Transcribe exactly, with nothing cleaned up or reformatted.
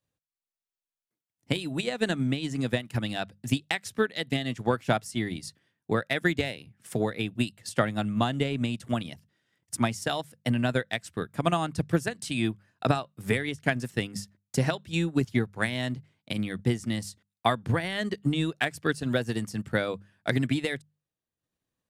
Hey, we have an amazing event coming up, the Expert Advantage Workshop Series, where every day for a week, starting on Monday, May twentieth, it's myself and another expert coming on to present to you about various kinds of things to help you with your brand and your business. Our brand new experts and residents in Pro are going to be there